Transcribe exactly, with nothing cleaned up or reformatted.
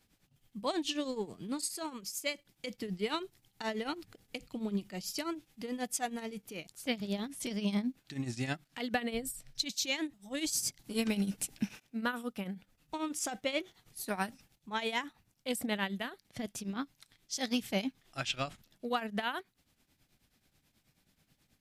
Bonjour, nous sommes sept étudiants à langue et communication de nationalité. Syrien, Syrienne, Tunisien, Albanaise, Tchétchène, Russe, Yéménite, Marocaine. On s'appelle Souad, Maya, Esmeralda, Fatima, Sharifeh, Ashraf, Warda,